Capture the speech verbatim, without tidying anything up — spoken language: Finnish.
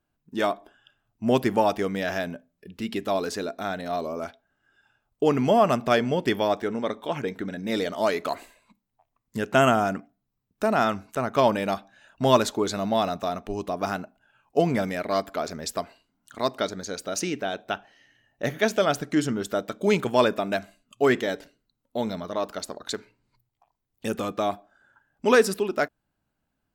ja motivaatiomiehen digitaalisille äänialoille on maanantai motivaatio numero kaksikymmentäneljä aika. Ja tänään, tänään, tänä kauniina maaliskuisena maanantaina puhutaan vähän ongelmien ratkaisemista, ratkaisemisesta ja siitä, että ehkä käsitellään sitä kysymystä, että kuinka valita ne oikeat ongelmat ratkaistavaksi. Ja tota, mulle itse asiassa tuli tää